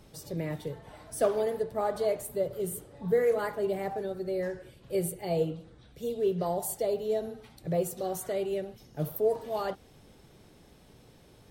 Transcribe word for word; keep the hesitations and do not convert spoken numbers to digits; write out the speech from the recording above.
to match it. So one of the projects that is very likely to happen over there is a Pee Wee ball stadium, a baseball stadium, a four quad